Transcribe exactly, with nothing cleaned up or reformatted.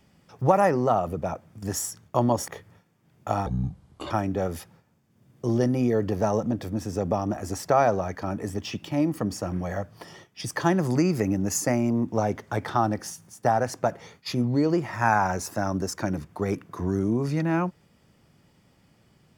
What I love about this almost um, kind of linear development of Missus Obama as a style icon is that she came from somewhere. She's kind of leaving in the same like iconic status, but she really has found this kind of great groove, you know?